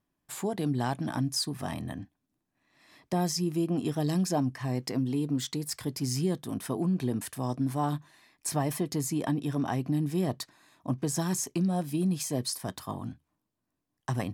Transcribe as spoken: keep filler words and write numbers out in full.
vor dem Laden an zu weinen. Da sie wegen ihrer Langsamkeit im Leben stets kritisiert und verunglimpft worden war, zweifelte sie an ihrem eigenen Wert und besaß immer wenig Selbstvertrauen. Aber in